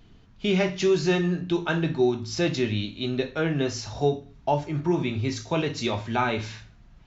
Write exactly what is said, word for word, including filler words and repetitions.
He had chosen to undergo surgery in the earnest hope of improving his quality of life.